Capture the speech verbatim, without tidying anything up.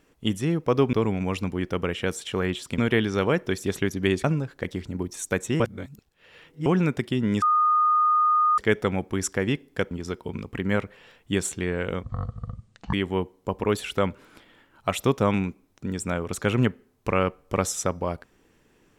идею, подобную которому можно будет обращаться человеческим, но реализовать, то есть если у тебя есть данных, каких-нибудь статей, да, довольно-таки не к этому поисковик к языком. Например, если ты его попросишь там, а что там, не знаю, расскажи мне про, про собак.